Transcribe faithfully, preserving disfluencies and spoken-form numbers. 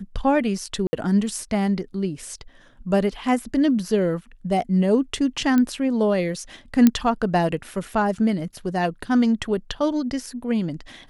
parties to it understand at least, but it has been observed that no two Chancery lawyers can talk about it for five minutes without coming to a total disagreement